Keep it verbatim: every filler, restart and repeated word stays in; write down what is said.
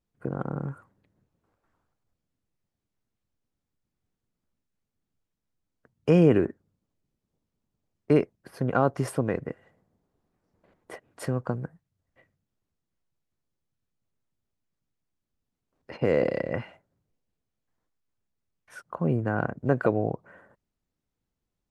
くな。エール。え、普通にアーティスト名で。全然わかんない。へえ、すごいな。なんかもう、